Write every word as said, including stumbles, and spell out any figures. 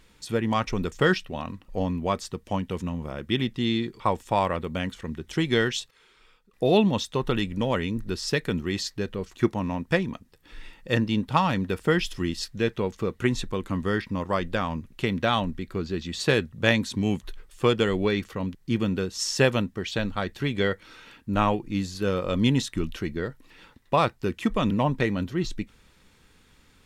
It's very much on the first one, on what's the point of non-viability, how far are the banks from the triggers, almost totally ignoring the second risk, that of coupon non-payment. And in time, the first risk, that of uh, principal conversion or write-down, came down because, as you said, banks moved further away from even the seven percent high trigger, now is uh, a minuscule trigger. But the coupon non-payment risk